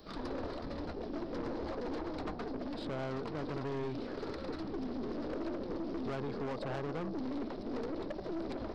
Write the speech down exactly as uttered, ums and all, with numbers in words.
So they're going to be ready for what's ahead of them.